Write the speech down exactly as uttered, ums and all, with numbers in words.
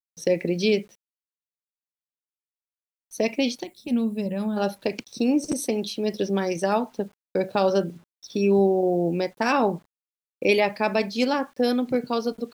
Você acredita? Você acredita que no verão ela fica quinze centímetros mais alta por causa que o metal, ele acaba dilatando por causa do